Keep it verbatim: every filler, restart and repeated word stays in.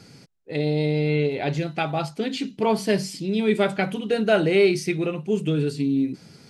é, adiantar bastante processinho e vai ficar tudo dentro da lei, segurando pros dois, assim.